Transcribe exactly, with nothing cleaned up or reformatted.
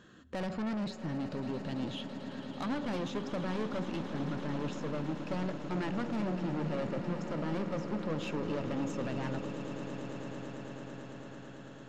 telefonon és számítógépen is. A hatályos jogszabályok az éppen hatályos szövegükkel, a már hatályon kívül helyezett jogszabályok az utolsó érdemi szövegállapot.